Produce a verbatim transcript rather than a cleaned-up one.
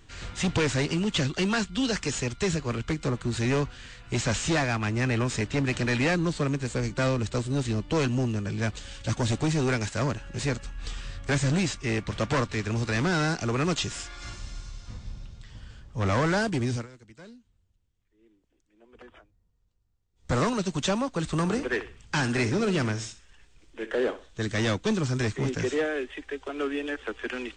Sí, pues hay, hay muchas, hay más dudas que certeza con respecto a lo que sucedió esa ciaga mañana el once de septiembre, que en realidad no solamente fue afectado a los Estados Unidos, sino todo el mundo en realidad. Las consecuencias duran hasta ahora, ¿no es cierto? Gracias, Luis, eh, por tu aporte. Tenemos otra llamada. Aló, buenas noches. Hola, hola, bienvenidos a Radio Capital. Sí, mi nombre es Andrés. Perdón, ¿no te escuchamos? ¿Cuál es tu nombre? Andrés. Ah, Andrés, ¿de dónde lo llamas? Del Callao. Del Callao. Cuéntanos, Andrés, ¿cómo sí, estás? Quería decirte cuándo vienes a hacer un